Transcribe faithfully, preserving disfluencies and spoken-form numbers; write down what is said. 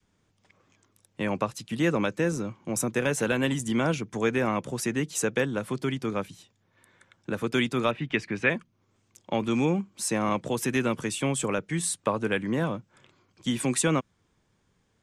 Et en particulier, dans ma thèse, on s'intéresse à l'analyse d'images pour aider à un procédé qui s'appelle la photolithographie. La photolithographie, qu'est-ce que c'est? En deux mots, c'est un procédé d'impression sur la puce par de la lumière qui fonctionne